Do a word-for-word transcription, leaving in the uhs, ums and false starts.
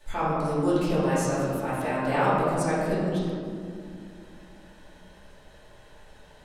probably would kill myself if I found out, because I couldn't